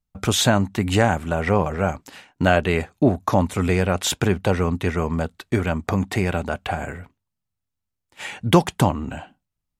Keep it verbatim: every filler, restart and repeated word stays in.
procentig jävla röra när det okontrollerat sprutar runt i rummet ur en punkterad artär. Doktorn,